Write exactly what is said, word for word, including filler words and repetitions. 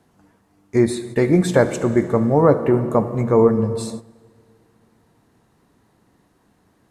is taking steps to become more active in company governance.